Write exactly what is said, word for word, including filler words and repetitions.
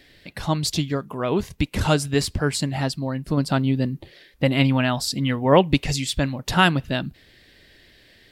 it comes to your growth because this person has more influence on you than than anyone else in your world because you spend more time with them.